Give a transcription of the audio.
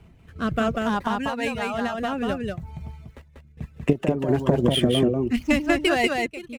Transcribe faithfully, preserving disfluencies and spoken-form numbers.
A, pa a, a Pablo, venga, hola, hola Pablo. ¿Qué tal? Buenas tardes, Shalom. No te iba a decir que